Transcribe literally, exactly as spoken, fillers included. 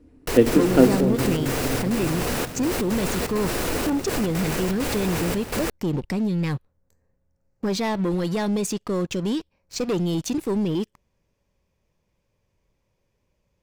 Còn vào lúc này, khẳng định chính phủ Mexico không chấp nhận hành vi nói trên đối với bất kỳ một cá nhân nào. Ngoài ra, Bộ Ngoại giao Mexico cho biết sẽ đề nghị chính phủ Mỹ